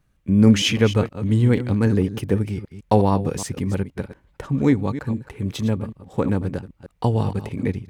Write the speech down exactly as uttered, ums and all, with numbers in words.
ꯅꯨꯡꯁꯤꯔꯕ ꯃꯤꯑꯣꯏ ꯑꯃ ꯂꯩꯈꯤꯗꯕꯒꯤ ꯑꯋꯥꯕ ꯑꯁꯤꯒꯤ ꯃꯔꯛꯇ ꯊꯝꯃꯣꯏ-ꯋꯥꯈꯟ ꯊꯦꯝꯖꯤꯟꯅꯕ ꯍꯣꯠꯅꯕꯗ ꯑꯋꯥꯕ ꯊꯦꯡꯅꯔꯤ꯫